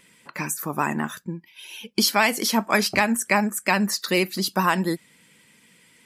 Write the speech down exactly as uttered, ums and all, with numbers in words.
Podcast vor Weihnachten. Ich weiß, ich habe euch ganz, ganz, ganz sträflich behandelt.